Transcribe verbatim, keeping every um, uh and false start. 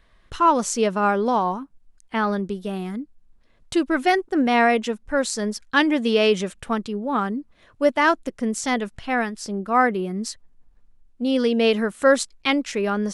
policy of our law," Allen began, "to prevent the marriage of persons under the age of twenty-one without the consent of parents and guardians, Neely made her first entry on the